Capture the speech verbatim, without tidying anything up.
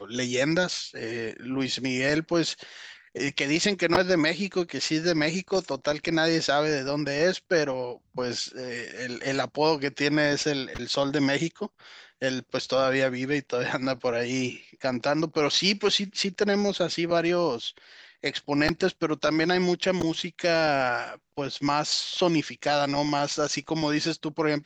leyendas. Eh, Luis Miguel, pues, eh, que dicen que no es de México, que sí es de México, total que nadie sabe de dónde es, pero pues eh, el, el apodo que tiene es el, el Sol de México. Él pues todavía vive y todavía anda por ahí cantando, pero sí, pues sí, sí tenemos así varios exponentes, pero también hay mucha música pues más sonificada, ¿no? Más así como dices tú, por ejemplo,